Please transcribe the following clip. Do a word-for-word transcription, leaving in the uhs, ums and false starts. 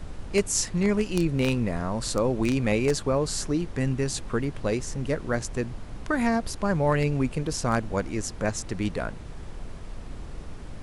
It's nearly evening now, so we may as well sleep in this pretty place and get rested. Perhaps by morning we can decide what is best to be done.